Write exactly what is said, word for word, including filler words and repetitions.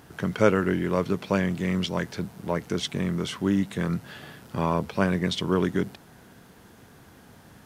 competitor. You love to play in games like to, like this game this week, and uh, playing against a really good team.